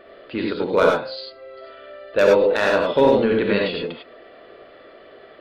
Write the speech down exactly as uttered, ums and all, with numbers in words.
fusible glass. That will add a whole new dimension